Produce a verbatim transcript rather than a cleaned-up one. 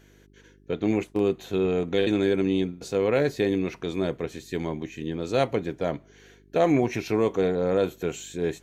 Потому что вот Галина, наверное, мне не даст соврать, я немножко знаю про систему обучения на Западе, там, там очень широкая развитая